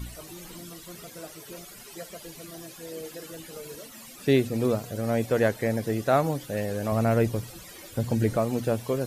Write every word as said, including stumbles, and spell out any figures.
también teniendo en cuenta que la afición ya está pensando en ese derbi ante el Oviedo. Sí, sin duda, era una victoria que necesitábamos, eh, de no ganar hoy pues nos complicamos muchas cosas.